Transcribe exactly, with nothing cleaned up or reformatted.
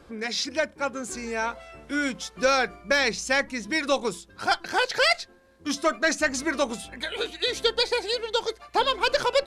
Ne şiddet kadınsın ya. Üç, dört, beş, sekiz, bir, dokuz. Ka kaç kaç? Üç, dört, beş, sekiz, bir, dokuz. Üç, dört, beş, sekiz, bir, dokuz. Tamam hadi kapat